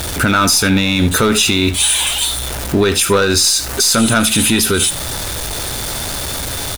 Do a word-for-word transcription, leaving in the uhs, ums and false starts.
pronounce their name, Kochi, which was sometimes confused with